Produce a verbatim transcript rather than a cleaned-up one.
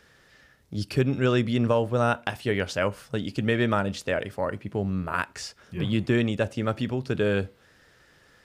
you couldn't really be involved with that if you're yourself. Like you could maybe manage thirty, forty people max, yeah. but you do need a team of people to do